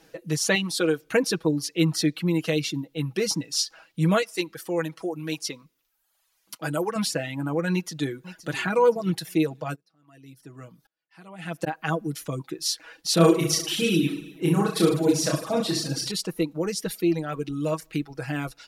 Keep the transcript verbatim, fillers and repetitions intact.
the same sort of principles into communication in business. You might think before an important meeting, I know what I'm saying, I know what I need to do, but how do I want them to feel by the time I leave the room? How do I have that outward focus? So it's key, in order to avoid self-consciousness, just to think, what is the feeling I would love people to have